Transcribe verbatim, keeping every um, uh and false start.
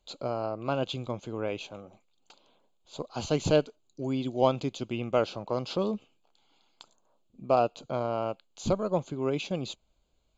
uh, managing configuration. So as I said, we want it to be in version control, but uh, Zebra configuration is